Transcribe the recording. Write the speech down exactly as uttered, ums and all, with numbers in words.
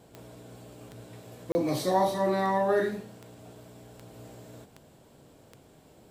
Put my sauce on there already.